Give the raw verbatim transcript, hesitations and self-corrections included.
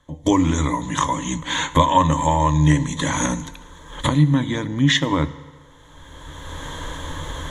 قله را می‌خواهیم و آنها نمی‌دهند. ولی مگر می‌شود